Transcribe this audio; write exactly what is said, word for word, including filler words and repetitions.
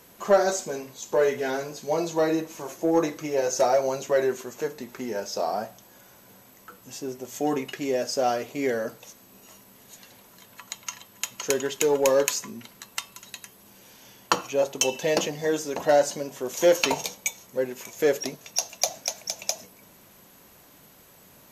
Craftsman spray guns. One's rated for forty P S I, one's rated for fifty P S I. This is the forty P S I here. The trigger still works. Adjustable tension. Here's the Craftsman for fifty, rated for fifty.